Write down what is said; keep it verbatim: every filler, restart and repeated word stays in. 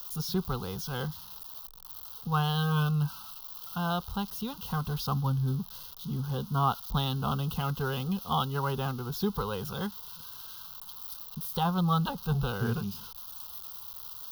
the super laser. When, uh, Plex, you encounter someone who you had not planned on encountering on your way down to the super laser. It's Davin Lundek the Third.